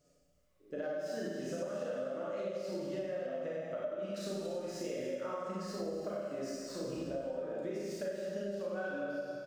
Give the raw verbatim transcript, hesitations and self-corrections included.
Det där besvikelsen man känner, man är så jävla peppad, gick så bra i serien, allting så faktiskt så himla bra ut. Visst, Special Teams var värdelöst.